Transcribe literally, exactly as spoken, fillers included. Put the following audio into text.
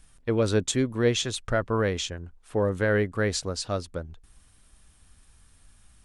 It was a too gracious preparation for a very graceless husband.